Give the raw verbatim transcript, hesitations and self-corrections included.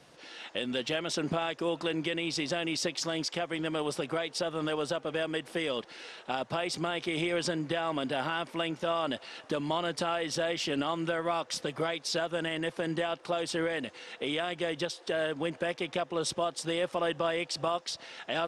In the Jamison Park Auckland Guineas, he's only six lengths covering them. It was the Great Southern that was up about midfield. Uh, pacemaker here is Endowment, a half length on. Demonetization on the rocks, the Great Southern, and if in doubt, closer in. Iago just uh, went back a couple of spots there, followed by Xbox. Out